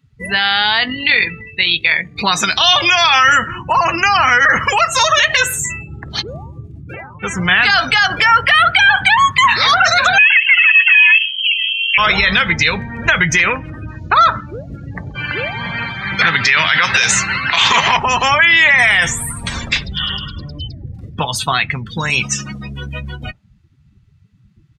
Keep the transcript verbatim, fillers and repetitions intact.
The noob. There you go. Plus an- Oh no! Oh no! What's all this? That's mad. Go, go, go, go, go, go, go! Oh yeah, no big deal. No big deal. Ah! No big deal, I got this. Oh yes! Boss fight complete.